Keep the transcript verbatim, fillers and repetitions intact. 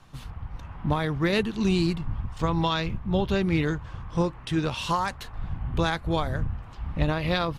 my red lead from my multimeter hooked to the hot black wire, and I have